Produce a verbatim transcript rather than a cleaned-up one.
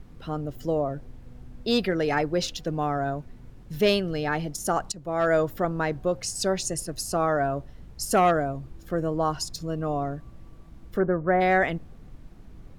upon the floor. Eagerly I wished the morrow. Vainly I had sought to borrow from my book surcease of sorrow, sorrow for the lost Lenore, for the rare and